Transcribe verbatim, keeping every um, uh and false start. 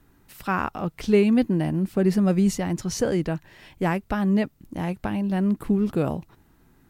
fra at claime den anden, for ligesom at vise, at jeg er interesseret i dig. Jeg er ikke bare nem, jeg er ikke bare en eller anden cool girl.